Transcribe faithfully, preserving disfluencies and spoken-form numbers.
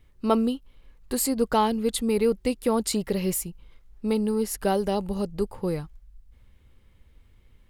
Mummy! ਤੁਸੀਂ ਦੁਕਾਨ ਵਿੱਚ ਮੇਰੇ ਉੱਤੇ ਕਿਉਂ ਚੀਕ ਰਹੇ ਸੀ? ਮੈਨੂੰ ਇਸ ਗੱਲ ਦਾ ਬਹੁਤ ਦੁੱਖ ਹੋਇਆ।